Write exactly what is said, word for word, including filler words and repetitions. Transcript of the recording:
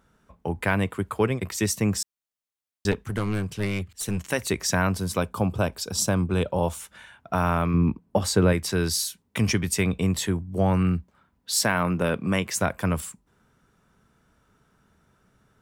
organic recording, existing? Is it predominantly synthetic sounds? It's like complex assembly of um, oscillators contributing into one sound that makes that kind of